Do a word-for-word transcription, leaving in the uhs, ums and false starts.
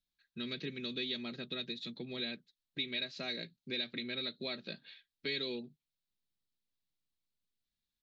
No me terminó de llamar tanto la atención como la primera saga, de la primera a la cuarta. Pero